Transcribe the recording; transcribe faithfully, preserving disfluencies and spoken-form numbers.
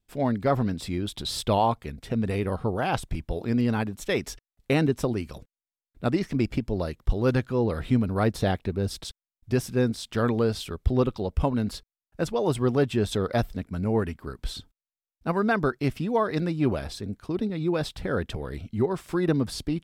foreign governments use to stalk, intimidate, or harass people in the United States, and it's illegal. Now, these can be people like political or human rights activists, dissidents, journalists, or political opponents, as well as religious or ethnic minority groups. Now remember, if you are in the U S, including a U S territory, your freedom of speech